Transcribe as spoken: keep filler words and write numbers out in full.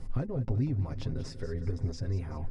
I don't believe much in this fairy business anyhow.